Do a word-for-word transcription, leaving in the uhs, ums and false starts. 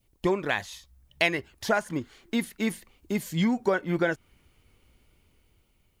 Don't rush. And uh, trust me, if if if you go, you're gonna